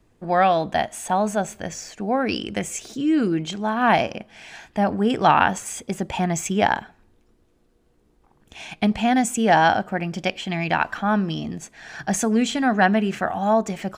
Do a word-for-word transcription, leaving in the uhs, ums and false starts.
world that sells us this story, this huge lie that weight loss is a panacea. And panacea, according to dictionary dot com, means a solution or remedy for all difficult